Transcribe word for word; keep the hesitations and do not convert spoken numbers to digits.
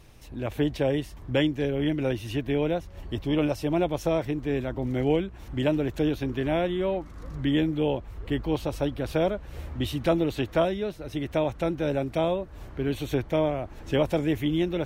La fecha es veinte de noviembre a las diecisiete horas. Estuvieron la semana pasada gente de la Conmebol mirando el Estadio Centenario, viendo qué cosas hay que hacer, visitando los estadios, así que está bastante adelantado, pero eso se, estaba, se va a estar definiendo.